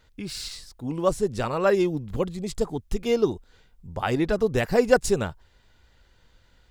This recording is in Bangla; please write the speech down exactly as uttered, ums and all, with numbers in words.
ইস, স্কুল বাসের জানালায় এই উদ্ভট জিনিসটা কোত্থেকে এলো? বাইরেটা তো দেখাই যাচ্ছে না।